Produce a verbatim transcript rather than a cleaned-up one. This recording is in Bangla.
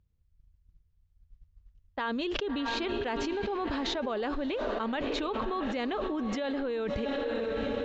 তামিলকে বিশ্বের প্রাচীনতম ভাষা বলা হলে আমার চোখ মুখ যেন উজ্জ্বল হয়ে ওঠে।